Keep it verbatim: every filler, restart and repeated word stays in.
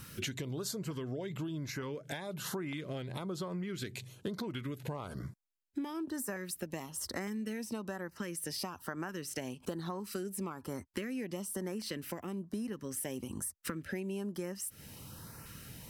But you can listen to The Roy Green Show ad-free on Amazon Music, included with Prime. Mom deserves the best, and there's no better place to shop for Mother's Day than Whole Foods Market. They're your destination for unbeatable savings, from premium gifts